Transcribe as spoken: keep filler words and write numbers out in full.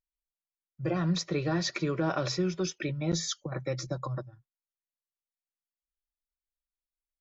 Brahms trigà a escriure els seus dos primers quartets de corda.